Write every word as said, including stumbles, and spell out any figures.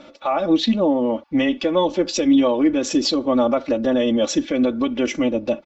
Ah, aussi, là, on... mais comment on fait pour s'améliorer? Ben, c'est ça qu'on embarque là-dedans, la M R C, fait notre bout de chemin là-dedans.